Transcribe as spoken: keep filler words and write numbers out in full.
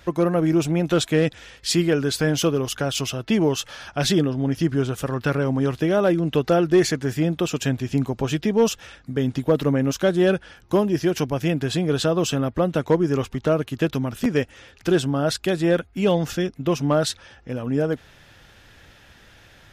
por coronavirus, mientras que sigue el descenso de los casos activos. Así, en los municipios de Ferrolterra y Ortigal hay un total de setecientos ochenta y cinco positivos, veinticuatro menos que ayer, con dieciocho pacientes ingresados en la planta COVID del Hospital Arquitecto Marcide, tres más que ayer y once, dos más en la unidad de